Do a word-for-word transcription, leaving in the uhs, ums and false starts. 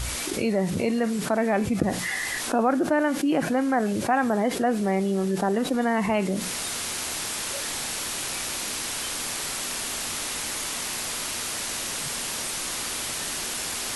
ايه ده، ايه اللي بنتفرج عليه ده؟ فبرضه فعلا في افلام فعلا ملهاش لازمه، يعني ما بنتعلمش منها حاجه.